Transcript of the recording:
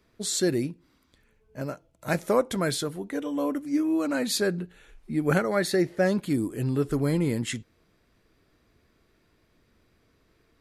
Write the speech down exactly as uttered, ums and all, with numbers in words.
city. And I, I thought to myself, well, get a load of you. And I said, how do I say thank you in Lithuanian? She